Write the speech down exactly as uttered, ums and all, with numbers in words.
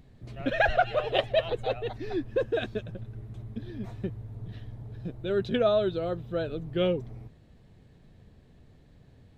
There were two dollars at Harbor Freight. Let's go.